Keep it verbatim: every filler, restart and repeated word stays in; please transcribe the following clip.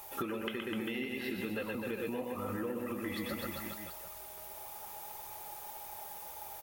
que l'oncle aimé se donna complètement à l'oncle Augustin.